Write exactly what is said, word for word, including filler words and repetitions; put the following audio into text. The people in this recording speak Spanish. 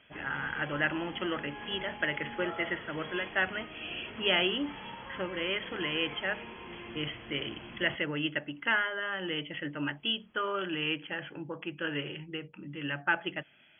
a, a dorar mucho, lo retiras para que suelte ese sabor de la carne, y ahí sobre eso le echas este la cebollita picada, le echas el tomatito, le echas un poquito de, de, de la páprica